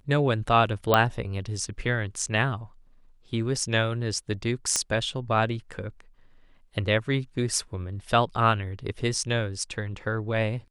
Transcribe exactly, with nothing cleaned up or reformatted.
No one thought of laughing at his appearance now. He was known as the Duke's special body cook, and every goose woman felt honored if his nose turned her way.